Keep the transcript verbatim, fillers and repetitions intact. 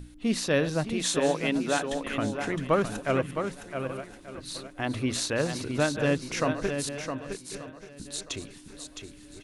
He says that he saw in that country both elephants, and he says that their trumpets, trumpets, teeth.